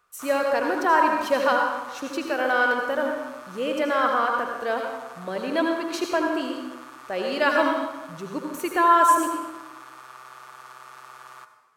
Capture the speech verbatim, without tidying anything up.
स्य कर्मचारिभ्यः शुचीकरणानन्तरं ये जनाः तत्र मलिनं विक्षिपन्ति तैरहं जुगुप्सिता अस्मि।